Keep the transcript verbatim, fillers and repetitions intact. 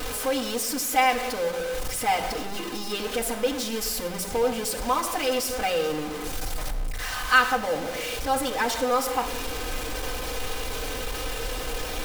foi isso, certo? Certo, e, e ele quer saber disso, responde isso, mostra isso pra ele. Ah, tá bom. Então, assim, acho que o nosso papel...